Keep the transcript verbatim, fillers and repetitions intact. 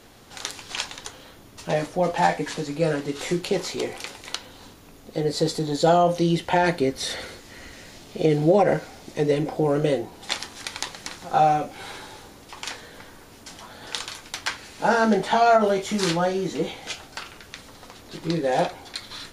I have four packets because again I did two kits here. And it says to dissolve these packets in water and then pour them in. Uh, I'm entirely too lazy to do that.